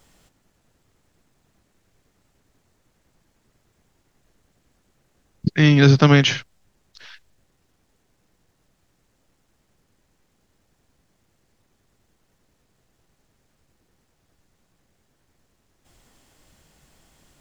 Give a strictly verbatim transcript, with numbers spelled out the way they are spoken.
Sim, exatamente.